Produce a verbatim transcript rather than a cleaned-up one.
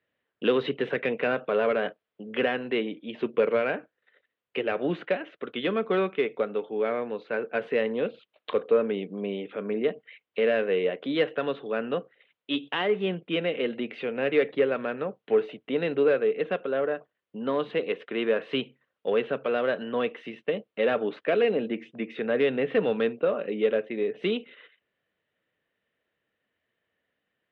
Luego sí te sacan cada palabra grande y, y súper rara, que la buscas, porque yo me acuerdo que cuando jugábamos a, hace años, con toda mi, mi familia, era de aquí ya estamos jugando, y alguien tiene el diccionario aquí a la mano, por si tienen duda de esa palabra no se escribe así, o esa palabra no existe, era buscarla en el dic diccionario en ese momento, y era así de, sí,